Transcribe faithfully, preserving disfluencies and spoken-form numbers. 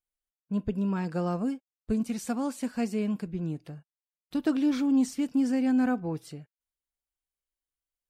Не поднимая головы, поинтересовался хозяин кабинета. То-то, гляжу, ни свет ни заря на работе.